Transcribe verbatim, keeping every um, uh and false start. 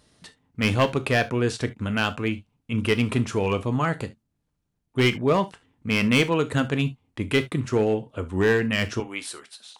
may help a capitalistic monopoly in getting control of a market. Great wealth may enable a company to get control of rare natural resources.